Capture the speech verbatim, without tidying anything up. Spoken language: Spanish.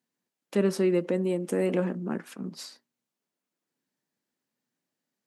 pero soy dependiente de los smartphones.